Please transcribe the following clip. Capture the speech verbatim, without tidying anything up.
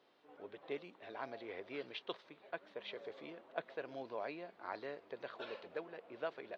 وبالتالي العملية هذه مش تضفي أكثر شفافية، أكثر موضوعية على تدخلات الدولة، إضافة إلى